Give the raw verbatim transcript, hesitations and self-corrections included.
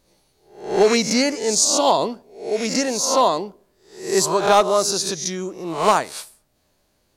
What we did in song, what we did in song is what God wants us to do in life.